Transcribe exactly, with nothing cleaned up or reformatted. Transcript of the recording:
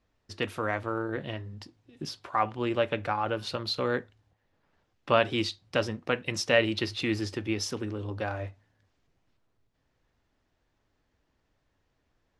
existed forever and is probably like a god of some sort, but he's doesn't but instead he just chooses to be a silly little guy.